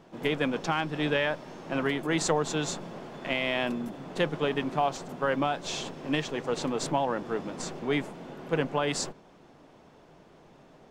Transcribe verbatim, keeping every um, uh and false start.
Gave them the time to do that and the re resources, and typically it didn't cost very much initially for some of the smaller improvements we've put in place.